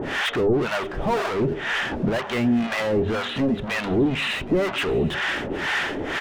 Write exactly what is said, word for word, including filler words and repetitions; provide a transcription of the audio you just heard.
school in Ocoee. That game has uh, since been rescheduled.